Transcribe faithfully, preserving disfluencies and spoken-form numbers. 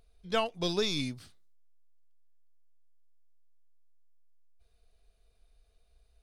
don't believe